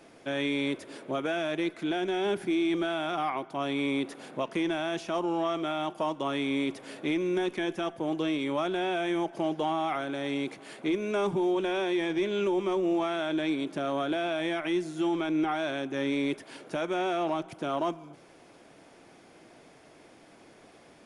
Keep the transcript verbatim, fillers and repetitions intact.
وبارك لنا فيما أعطيت وقنا شر ما قضيت إنك تقضي ولا يقضى عليك إنه لا يذل من واليت ولا يعز من عاديت تباركت رب